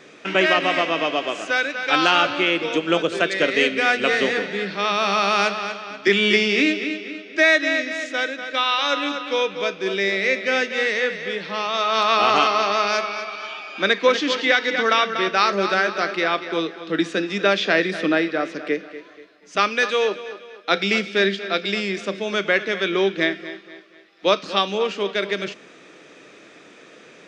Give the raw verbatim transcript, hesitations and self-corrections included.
भाई बाबा बाबा बाबा बाबा अल्लाह आपके जुमलों को सच कर दे, लफ्जों को। बिहार दिल्ली तेरी सरकार को बदलेगा ये बिहार। मैंने कोशिश किया कि थोड़ा आप बेदार हो जाए ताकि आपको थोड़ी संजीदा शायरी सुनाई जा सके। सामने जो अगली फिर अगली सफों में बैठे हुए लोग हैं बहुत खामोश होकर के मैं